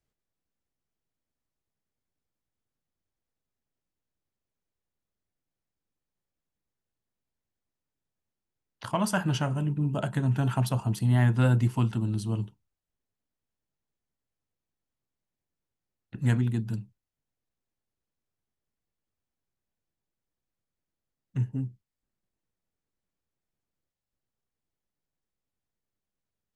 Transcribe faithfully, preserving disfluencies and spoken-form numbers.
خلاص احنا شغالين بيهم بقى كده ميتين وخمسة وخمسين، يعني ده ديفولت بالنسبة لنا. جميل جدا. مهم.